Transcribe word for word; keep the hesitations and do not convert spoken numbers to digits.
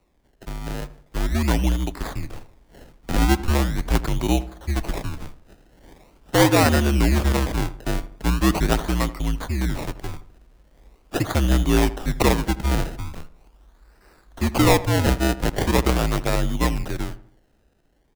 너무너무 행복했습니다. 그렇지만 못할 정도로 행복했습니다. 딸과 아내는 너무 사랑스러워 눈도 제가 쓸 만큼은 큽니다. 이천 년도에 빅클럽을 됐습니다. 빅클럽